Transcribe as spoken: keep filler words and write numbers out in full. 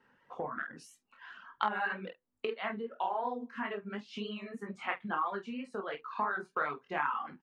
corners. Um, it ended all kind of machines and technology. So like cars broke down.